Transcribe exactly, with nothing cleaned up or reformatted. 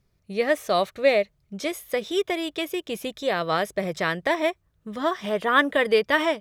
यह सॉफ़्टवेयर जिस सही तरीके से किसी की आवाज़ पहचानता है, वह हैरान कर देता है।